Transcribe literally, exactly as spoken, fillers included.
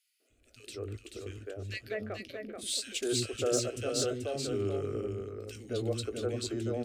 J'aurais tout à le faire. D'accord, d'accord. Je trouve ça intéressant d'avoir comme ça des gens